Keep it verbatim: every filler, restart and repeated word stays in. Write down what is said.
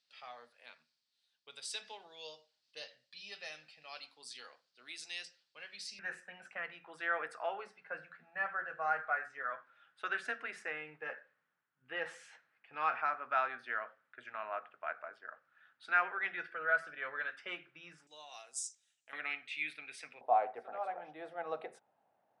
power of m, with a simple rule that b of m cannot equal zero. The reason is, whenever you see this things can't equal zero, it's always because you can never divide by zero. So they're simply saying that this cannot have a value of zero because you're not allowed to divide by zero. So now what we're going to do for the rest of the video, we're going to take these laws and we're going to use them to simplify different expressions. So what I'm going to do is we're going to look at